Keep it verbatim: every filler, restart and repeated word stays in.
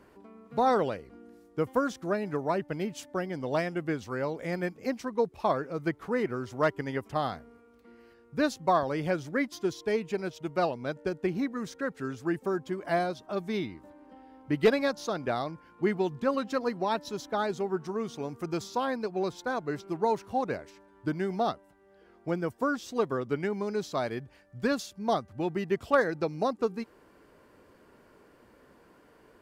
Barley, the first grain to ripen each spring in the land of Israel and an integral part of the Creator's reckoning of time. This barley has reached a stage in its development that the Hebrew Scriptures refer to as Aviv. Beginning at sundown, we will diligently watch the skies over Jerusalem for the sign that will establish the Rosh Chodesh, the new month. When the first sliver of the new moon is sighted, this month will be declared the month of the